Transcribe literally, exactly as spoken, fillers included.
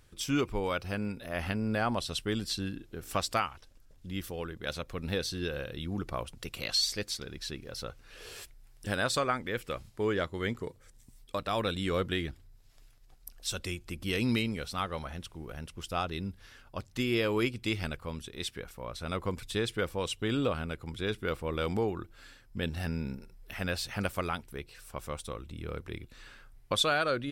tyder på, at han, at han nærmer sig spilletid fra start lige forløb, altså på den her side af julepausen. Det kan jeg slet, slet ikke se. Altså, han er så langt efter, både Jakovenko og Dauda lige i øjeblikket. Så det, det giver ingen mening at snakke om, at han skulle, han skulle starte inden. Og det er jo ikke det, han er kommet til Esbjerg for. Altså, han er kommet til Esbjerg for at spille, og han er kommet til Esbjerg for at lave mål. Men han, han, er, han er for langt væk fra førsteholdet i øjeblikket. Og så er der jo de